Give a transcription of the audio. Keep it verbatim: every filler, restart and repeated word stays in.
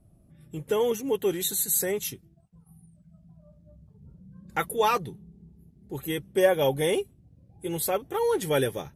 Então os motoristas se sentem acuado, porque pega alguém e não sabe para onde vai levar.